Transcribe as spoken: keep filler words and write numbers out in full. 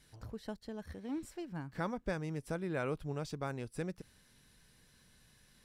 תחושות של אחרים סביבה. כמה פעמים יצא לי להעלות תמונה שבה אני יוצא מת...